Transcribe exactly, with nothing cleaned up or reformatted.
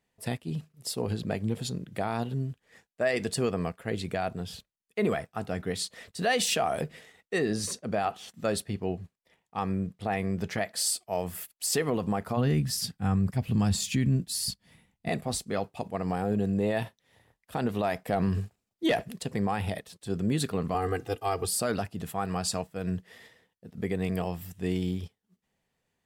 Taki, saw his magnificent garden. They, the two of them, are crazy gardeners. Anyway, I digress. Today's show is about those people. I'm playing the tracks of several of my colleagues, um, a couple of my students, and possibly I'll pop one of my own in there. Kind of like, um, yeah, tipping my hat to the musical environment that I was so lucky to find myself in at the beginning of the